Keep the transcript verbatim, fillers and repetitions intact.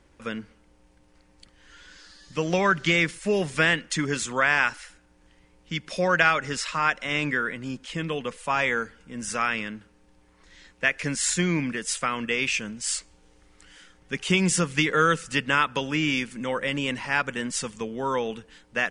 The Lord gave full vent to his wrath. He poured out his hot anger, and he kindled a fire in Zion that consumed its foundations. The kings of the earth did not believe, nor any inhabitants of the world that